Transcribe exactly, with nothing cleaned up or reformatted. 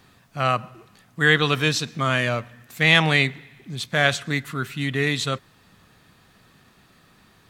Uh, we were able to visit my uh, family this past week for a few days up